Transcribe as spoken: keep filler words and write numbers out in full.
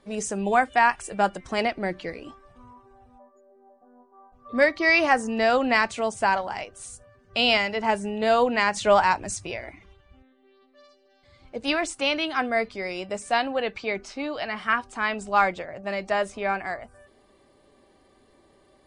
give you some more facts about the planet Mercury. Mercury has no natural satellites, and it has no natural atmosphere. If you were standing on Mercury, the sun would appear two and a half times larger than it does here on Earth.